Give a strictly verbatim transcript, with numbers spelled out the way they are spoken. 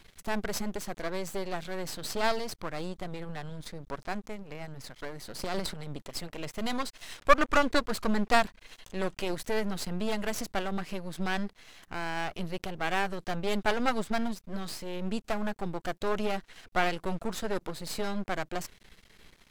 están presentes a través de las redes sociales, por ahí también un anuncio importante, lean nuestras redes sociales, una invitación que les tenemos. Por lo pronto, pues comentar lo que ustedes nos envían. Gracias Paloma G. Guzmán, a Enrique Alvarado también. Paloma Guzmán nos, nos invita a una convocatoria para el concurso de oposición para Plaza.